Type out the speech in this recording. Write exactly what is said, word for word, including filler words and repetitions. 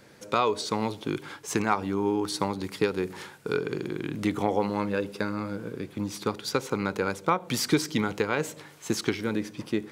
Pas au sens de scénario, au sens d'écrire des, euh, des grands romans américains avec une histoire, tout ça, ça ne m'intéresse pas, puisque ce qui m'intéresse, c'est ce que je viens d'expliquer.